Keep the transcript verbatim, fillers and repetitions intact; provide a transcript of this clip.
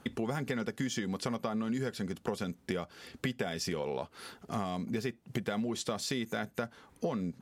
riippuu vähän keneltä kysyy, mutta sanotaan noin yhdeksänkymmentä prosenttia pitäisi olla. Ja sitten pitää muistaa siitä, että on